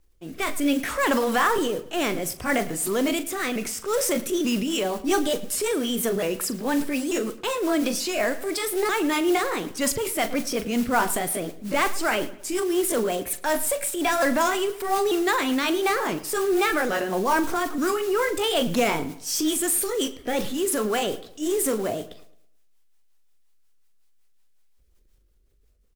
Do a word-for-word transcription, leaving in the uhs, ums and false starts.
That's an incredible value. And as part of this limited time exclusive T V deal, you'll get two Easel Lakes, one for you and one to share for just nine ninety-nine. Just pay separate shipping and processing. That's right, two Easel Lakes, a sixty dollars value for only nine ninety-nine. So never let an alarm clock ruin your day again. She's asleep, but he's awake. He's awake.